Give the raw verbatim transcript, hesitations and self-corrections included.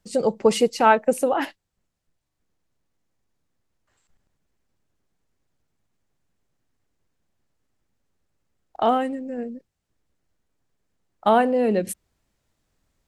için o poşet şarkısı var. Aynen öyle. Aynen öyle.